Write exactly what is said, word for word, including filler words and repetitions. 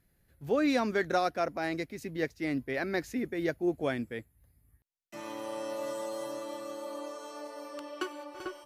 वही हम विड्रॉ कर पाएंगे किसी भी एक्सचेंज पे, एम एक्स सी पे या KuCoin पे।